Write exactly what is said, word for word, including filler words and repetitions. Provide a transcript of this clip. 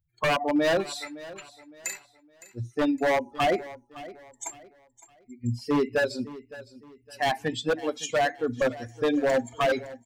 problem is, the thin walled pipe. You can see it doesn't, it's half inch nipple extractor, but the thin walled pipe